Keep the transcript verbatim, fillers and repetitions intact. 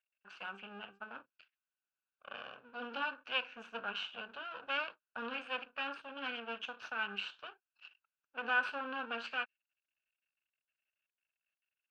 aksiyon filmleri falan. Bunda direkt hızlı başlıyordu ve onu izledikten sonra hani böyle çok sarmıştı. Ve daha sonra başka